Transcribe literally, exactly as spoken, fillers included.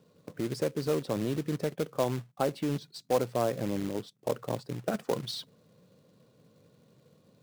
Previous episodes on needle bean tech dot com, iTunes, Spotify, and on most podcasting platforms.